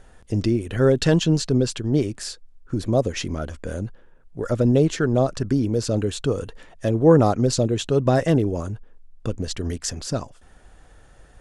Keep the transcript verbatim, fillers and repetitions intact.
Indeed, her attentions to Mister Meeks, whose mother she might have been, were of a nature not to be misunderstood, and were not misunderstood by anyone but Mister Meeks himself.